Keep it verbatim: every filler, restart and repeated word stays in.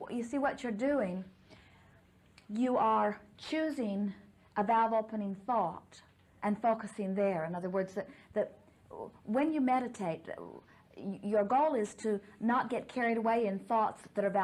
you see what you're doing? You are choosing a valve opening thought and focusing there. In other words, that, that when you meditate, your goal is to not get carried away in thoughts that are valve